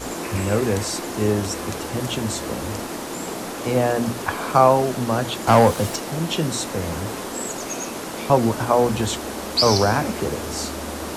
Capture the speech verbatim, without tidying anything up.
notice is attention span, and how much our attention span, how, how just erratic it is.